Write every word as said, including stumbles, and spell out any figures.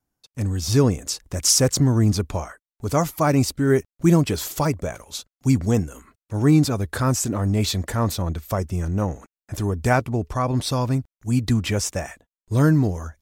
and resilience that sets Marines apart. With our fighting spirit, we don't just fight battles, we win them. Marines are the constant our nation counts on to fight the unknown. And through adaptable problem solving, we do just that. Learn more